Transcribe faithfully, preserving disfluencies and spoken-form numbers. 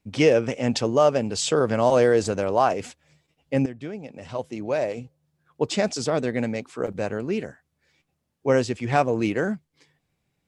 give and to love and to serve in all areas of their life, and they're doing it in a healthy way, well, chances are they're going to make for a better leader. Whereas if you have a leader